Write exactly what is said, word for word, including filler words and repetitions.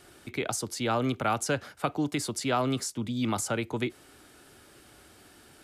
a sociální práce Fakulty sociálních studií Masarykovy